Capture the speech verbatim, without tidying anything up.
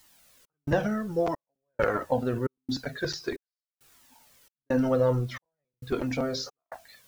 never more aware of the room's acoustics than when I'm trying to enjoy a snack.